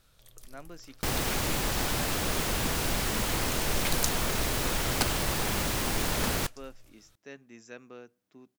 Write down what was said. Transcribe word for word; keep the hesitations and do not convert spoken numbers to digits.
Number sequence. Birth is ten December two